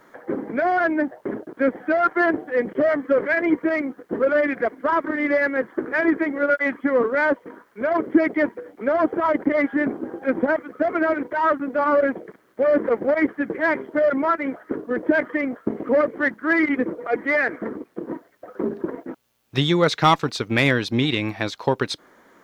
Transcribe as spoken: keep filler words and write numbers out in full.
non-disturbance in terms of anything related to property damage, anything related to arrest, no tickets, no citations, just seven hundred thousand dollars worth of wasted taxpayer money protecting corporate greed again. The U S Conference of Mayors meeting has corporate